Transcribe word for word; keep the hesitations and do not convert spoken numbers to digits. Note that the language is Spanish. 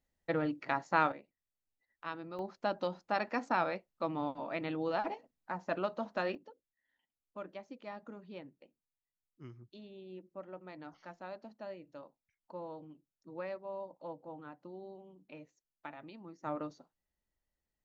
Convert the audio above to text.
pero el casabe. A mí me gusta tostar casabe, como en el budare, hacerlo tostadito, porque así queda crujiente. Ujú. Y por lo menos casabe tostadito con huevo o con atún es para mí muy sabroso.